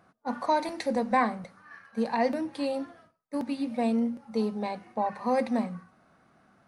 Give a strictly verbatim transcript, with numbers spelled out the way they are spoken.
According to the band, the album came to be when they met Bob Herdman.